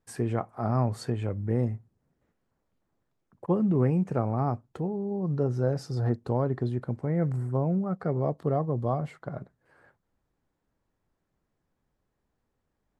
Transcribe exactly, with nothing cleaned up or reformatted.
seja A ou seja B, quando entra lá, todas essas retóricas de campanha vão acabar por água abaixo, cara.